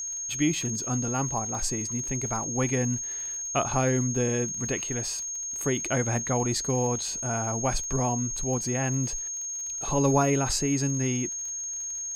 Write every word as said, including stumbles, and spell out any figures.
contributions under Lampard last season. You think about Wigan at home, the ridiculous freak overhead goal he scored, uh, West Brom towards the end, Hull away last season, the